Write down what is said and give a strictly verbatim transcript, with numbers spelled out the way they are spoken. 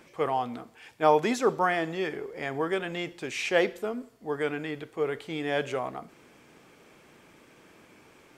put on them. Now these are brand new, and we're going to need to shape them. We're going to need to put a keen edge on them.